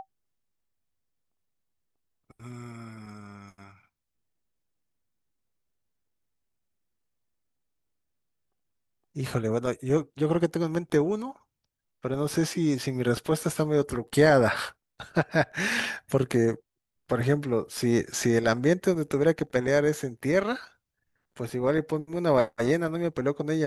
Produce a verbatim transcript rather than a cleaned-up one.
Ah, híjole, bueno, yo, yo creo que tengo en mente uno, pero no sé si, si mi respuesta está medio truqueada. Porque, por ejemplo, si, si el ambiente donde tuviera que pelear es en tierra, pues igual y ponme una ballena, no me peleo con ella.